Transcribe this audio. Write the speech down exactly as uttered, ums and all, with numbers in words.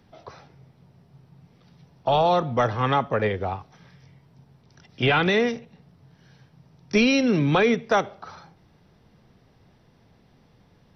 और बढ़ाना पड़ेगा। यानी तीन मई तक